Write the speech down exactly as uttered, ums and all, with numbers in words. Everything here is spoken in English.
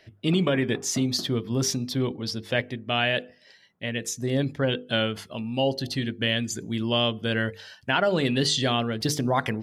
Anybody that seems to have listened to it was affected by it. And it's the imprint of a multitude of bands that we love that are not only in this genre, just in rock and